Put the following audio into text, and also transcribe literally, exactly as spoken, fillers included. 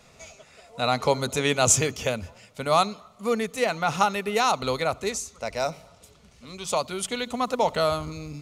När han kommer till vinnarcirkeln. För nu har han vunnit igen med Honey Diablo. Grattis. Tackar. Du sa att du skulle komma tillbaka